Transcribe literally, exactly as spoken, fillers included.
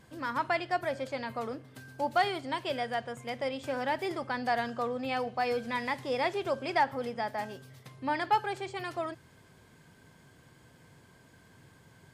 महापालिका प्रशासनाकडून उपाययोजना केल्या जात असल्या तरी शहरातील दुकानदारांकडून या उपाययोजनांना केराची टोपली दाखवली जात आहे। मनपा प्रशासनाकडून